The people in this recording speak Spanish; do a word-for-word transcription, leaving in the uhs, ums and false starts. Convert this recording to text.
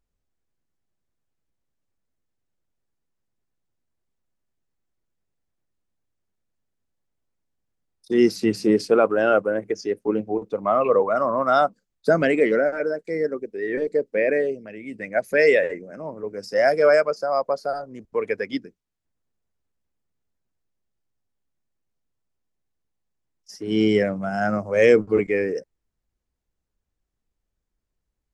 Sí, sí, sí, eso es la plena, la plena es que sí es full injusto, hermano, pero bueno, no, nada. O sea, marica, yo la verdad es que lo que te digo es que esperes, marica, y tenga fe, y, y bueno, lo que sea que vaya a pasar, va a pasar, ni porque te quite. Sí, hermano, güey, porque